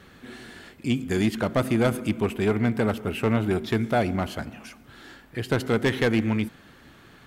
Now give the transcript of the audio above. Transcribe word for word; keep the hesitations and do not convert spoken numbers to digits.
y de discapacidad y posteriormente a las personas de ochenta y más años. Esta estrategia de inmunización